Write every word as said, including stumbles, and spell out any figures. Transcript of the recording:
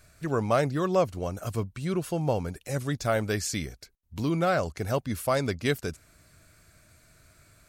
to remind your loved one of a beautiful moment every time they see it. Blue Nile can help you find the gift that